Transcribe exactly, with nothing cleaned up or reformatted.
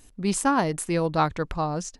Besides, the old doctor paused,